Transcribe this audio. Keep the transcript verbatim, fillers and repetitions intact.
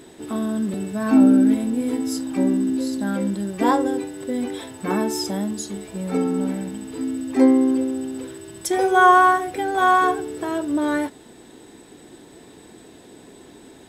On devouring its host, I'm developing my sense of humor, till I can laugh at my